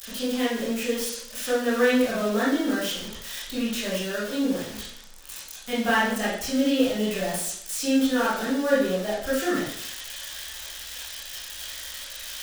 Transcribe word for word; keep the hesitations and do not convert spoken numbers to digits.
can have interest from the rank of a London merchant to be Treasurer of England, and by his activity and address seemed not unworthy of that preferment.